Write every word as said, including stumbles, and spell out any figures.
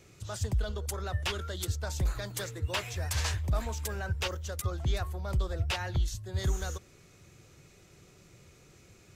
Vas entrando por la puerta y estás en canchas de gocha. Vamos con la antorcha todo el día fumando del cáliz. Tener una...